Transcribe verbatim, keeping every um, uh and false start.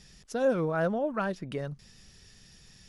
So, I am all right again.